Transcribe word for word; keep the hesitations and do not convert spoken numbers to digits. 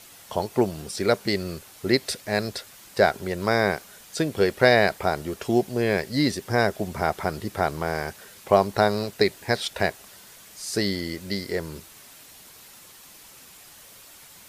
ของกลุ่มศิลปิน Lit Ant จากเมียนมาซึ่งเผยแพร่ผ่าน YouTube เมื่อ ยี่สิบห้า กุมภาพันธ์ที่ผ่านมาพร้อมทั้งติด แฮชแท็ก ซี ดี เอ็ม